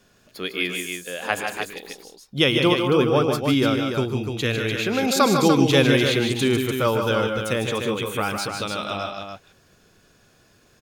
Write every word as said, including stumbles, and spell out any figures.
So it is uh, has its pitfalls. Yeah, you don't really want to be a golden generation. I mean, some golden generations do fulfill their potential. I think France have done a, a